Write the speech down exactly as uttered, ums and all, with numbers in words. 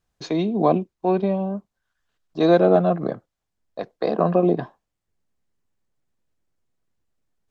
Sí, igual podría llegar a ganar bien. Espero en realidad.